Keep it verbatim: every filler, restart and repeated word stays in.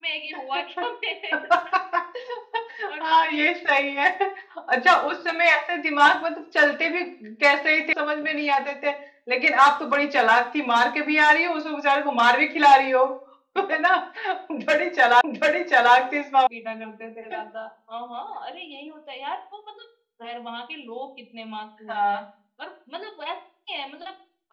Maggi हुआ क्या मेरे साथ। और हाँ ये सही है। अच्छा उस समय ऐसे दिमाग मतलब चलते भी कैसे ही थे समझ में नहीं आते थे। लेकिन आप तो बड़ी चालाक थी, मार के भी आ रही हो, उसको बेचारे को मार भी खिला रही हो। है ना। बड़ी चालाक बड़ी चालाक थी इस मामले पीटा करते थे में। दादा। हाँ हाँ, अरे यही होता है यार, वो मतलब घर वहां के लोग कितने मासूम हाँ। है। और मतलब वो ऐसा नहीं है, मतलब